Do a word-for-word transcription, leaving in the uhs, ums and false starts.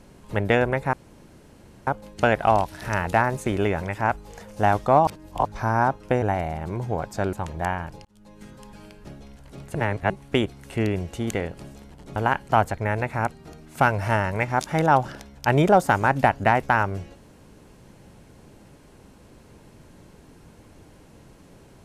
เหมือนเดิมนะครับเปิดออกหาด้านสีเหลืองนะครับแล้วก็พับไปแหลมหัวจรวดสองด้านจากนั้นครับปิดคืนที่เดิมเอาละต่อจากนั้นนะครับฝั่งหางนะครับให้เราอันนี้เราสามารถดัดได้ตาม